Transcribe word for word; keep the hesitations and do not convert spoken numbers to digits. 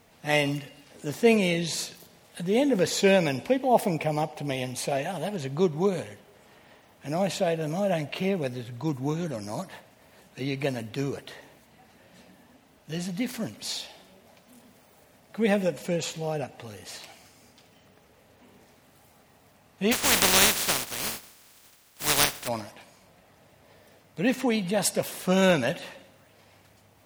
And the thing is, at the end of a sermon, people often come up to me and say, oh, that was a good word. And I say to them, I don't care whether it's a good word or not. Are you going to do it? There's a difference. Can we have that first slide up, please? If we believe something, we'll act on it. But if we just affirm it,